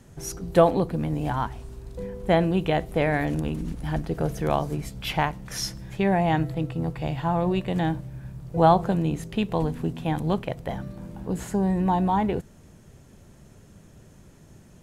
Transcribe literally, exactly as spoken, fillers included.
Don't look him in the eye. Then we get there and we had to go through all these checks. Here I am thinking, okay, how are we gonna welcome these people if we can't look at them? It was so in my mind, it was